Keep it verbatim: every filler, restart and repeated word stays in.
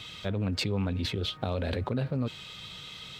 Era un archivo malicioso. Ahora, ¿recuerdas cuando